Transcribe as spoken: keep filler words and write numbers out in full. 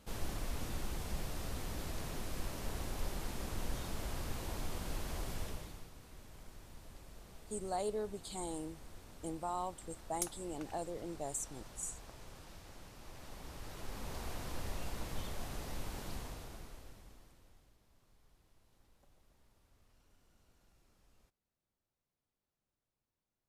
He later became involved with banking and other investments.